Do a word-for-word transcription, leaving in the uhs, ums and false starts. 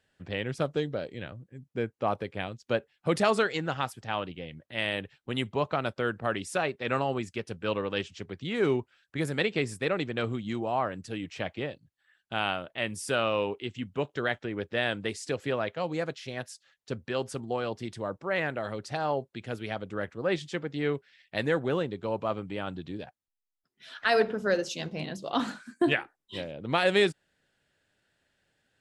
champagne or something, but you know, the thought that counts. But hotels are in the hospitality game. And when you book on a third party site, they don't always get to build a relationship with you, because in many cases, they don't even know who you are until you check in. Uh, and so if you book directly with them, they still feel like, oh, we have a chance to build some loyalty to our brand, our hotel, because we have a direct relationship with you. And they're willing to go above and beyond to do that. I would prefer this champagne as well. yeah. Yeah. yeah. The, I mean,